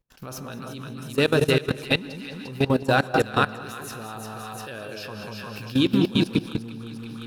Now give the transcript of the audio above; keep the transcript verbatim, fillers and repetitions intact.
was man eben selber selber kennt und wo man sagt, der Markt ist zwar äh, schon, schon gegeben, es gibt